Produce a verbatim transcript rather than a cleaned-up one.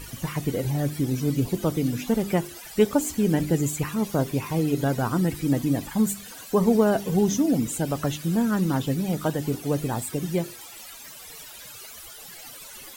صحة الإرهاب في وجود خطة مشتركة لقصف مركز الصحافة في حي باب عمر في مدينة حمص، وهو هجوم سبق اجتماعا مع جميع قادة القوات العسكرية